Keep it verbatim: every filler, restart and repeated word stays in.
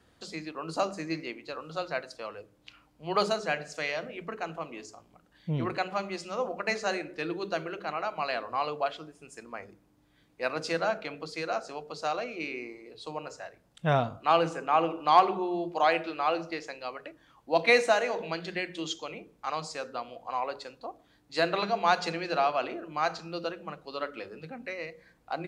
CG రెండుసార్లు సీజీలు చేయించారు, రెండుసార్లు సాటిస్ఫై అవ్వలేదు, మూడోసారి సాటిస్ఫై అయ్యాను. ఇప్పుడు కన్ఫర్మ్ చేస్తాను అనమాట. ఇప్పుడు కన్ఫర్మ్ చేసిన తర్వాత ఒకటేసారి తెలుగు, తమిళ, కన్నడ, మలయాళం నాలుగు భాషలు తీసిన సినిమా ఇది. ఎర్రచీర, కెంపు చీర, శివప్పశాల, ఈ సువర్ణ శారీ, నాలుగు నాలుగు నాలుగు ప్రాజెక్టులు నాలుగు చేశాం కాబట్టి ఒకేసారి ఒక మంచి డేట్ చూసుకొని అనౌన్స్ చేద్దాము అనే ఆలోచనతో జనరల్గా మార్చి ఎనిమిది రావాలి. మార్చి ఎనిమిదో తారీఖు మనకు కుదరట్లేదు, ఎందుకంటే అన్ని